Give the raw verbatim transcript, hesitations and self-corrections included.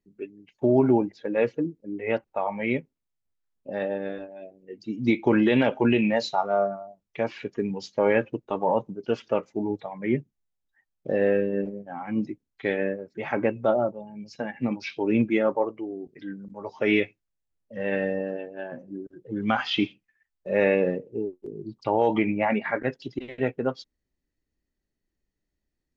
بالفول والفلافل اللي هي الطعمية. آه، دي, دي كلنا كل الناس على كافة المستويات والطبقات بتفطر فول وطعمية. آه، عندك آه، في حاجات بقى, بقى مثلا احنا مشهورين بيها برضو الملوخية, آه، المحشي, آه، الطواجن, يعني حاجات كتيرة كده